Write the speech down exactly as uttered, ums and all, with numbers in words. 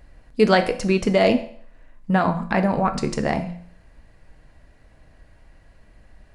You'd like it to be today? No, I don't want to today.